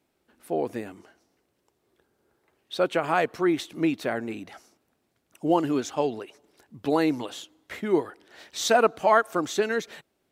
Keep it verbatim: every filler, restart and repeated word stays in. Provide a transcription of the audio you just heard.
for them. Such a high priest meets our need. One who is holy, blameless, pure, set apart from sinners,